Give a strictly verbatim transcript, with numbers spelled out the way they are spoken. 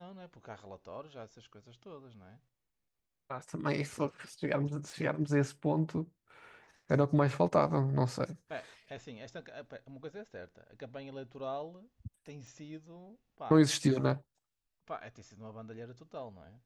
Não, não é? Porque há relatórios, há essas coisas todas, não é? Mas também, se chegarmos, a- se chegarmos a esse ponto, era o que mais faltava, não sei. É, é assim, esta, uma coisa é certa, a campanha eleitoral tem sido, Não pá, existiu, né? pá, é, tem sido uma bandalheira total, não é?